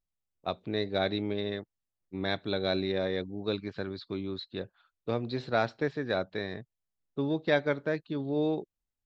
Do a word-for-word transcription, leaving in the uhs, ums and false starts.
अपने गाड़ी में मैप लगा लिया या गूगल की सर्विस को यूज़ किया, तो हम जिस रास्ते से जाते हैं तो वो क्या करता है कि वो